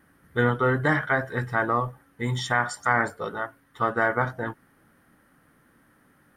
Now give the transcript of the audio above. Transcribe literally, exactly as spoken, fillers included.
به مقدار ده قطعه طلا به این شخص قرض دادم تا در وقت امتحان